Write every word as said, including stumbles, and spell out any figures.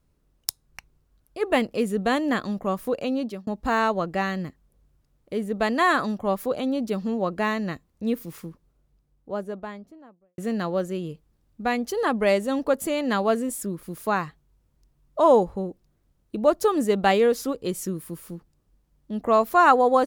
Iban edziban na nkurɔfo ani gye ho paa wɔ Ghana. Edziban a nkurɔfo ani gye ho wɔ Ghana nye fufu. Wɔdze bankye na borɔdze na wɔdze yɛ. Bankye na borɔdze nkotsee na wɔdze siw fufu a, oho, ibotum dze bayer nso esiw fufu. Nkurɔfo a wɔwɔ